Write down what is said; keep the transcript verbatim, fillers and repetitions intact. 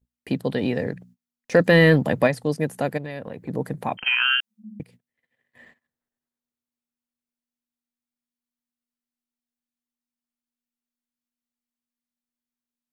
people to either trip in, like bicycles get stuck in it, like people can pop. Like,